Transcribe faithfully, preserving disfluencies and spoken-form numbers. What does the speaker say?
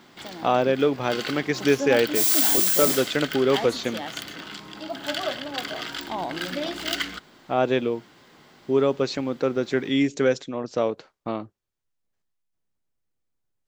आर्य लोग भारत में किस देश से आए थे? उत्तर, दक्षिण, पूर्व, पश्चिम। आर्य लोग पूर्व, पश्चिम, उत्तर, दक्षिण, ईस्ट, वेस्ट, नॉर्थ, साउथ। हाँ